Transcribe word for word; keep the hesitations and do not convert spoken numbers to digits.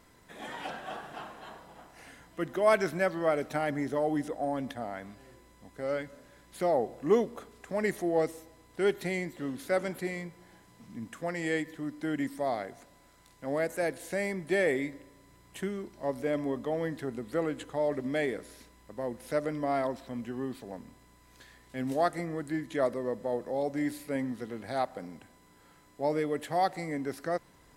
But God is never out of time. He's always on time, okay? So, Luke twenty-four, thirteen through seventeen, and twenty-eight through thirty-five. Now, at that same day, two of them were going to the village called Emmaus, about seven miles from Jerusalem, and walking with each other about all these things that had happened. While they were talking and discussing,